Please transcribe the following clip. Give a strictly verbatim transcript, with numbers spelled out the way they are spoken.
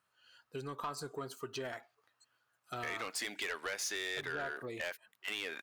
There's no consequence for Jack. Uh, yeah, you don't see him get arrested exactly. or F any of